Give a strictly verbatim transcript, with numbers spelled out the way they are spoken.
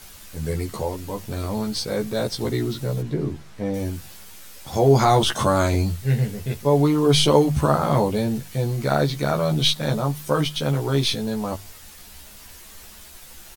And then he called Bucknell and said that's what he was going to do. And whole house crying. But we were so proud. And, and guys, you got to understand, I'm first generation in my